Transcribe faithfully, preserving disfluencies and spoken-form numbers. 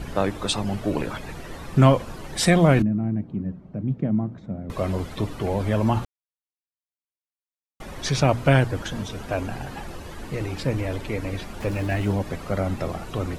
tai Ykkösaamun kuulijoille? No sellainen ainakin, että Mikä maksaa, joka on ollut tuttu ohjelma, se saa päätöksensä tänään. Eli sen jälkeen ei sitten enää Juho-Pekka Rantala toimita